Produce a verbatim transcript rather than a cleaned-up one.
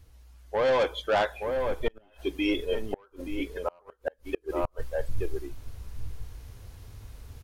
Oil extraction oil continues to be an important economic activity.